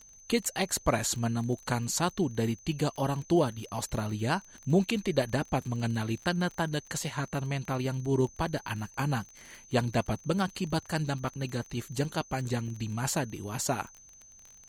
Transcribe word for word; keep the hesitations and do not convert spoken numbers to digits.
Kids Express menemukan satu dari tiga orang tua di Australia mungkin tidak dapat mengenali tanda-tanda kesehatan mental yang buruk pada anak-anak, yang dapat mengakibatkan dampak negatif jangka panjang di masa dewasa.